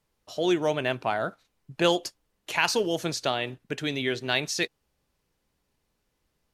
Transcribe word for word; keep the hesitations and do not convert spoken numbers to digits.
Holy Roman Empire built Castle Wolfenstein between the years nine six